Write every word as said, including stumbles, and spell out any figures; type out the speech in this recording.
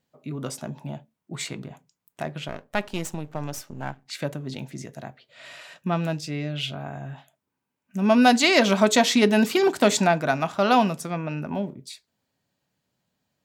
i udostępnię u siebie. Także taki jest mój pomysł na Światowy Dzień Fizjoterapii. Mam nadzieję, że... No mam nadzieję, że chociaż jeden film ktoś nagra. No hello, no co wam będę mówić.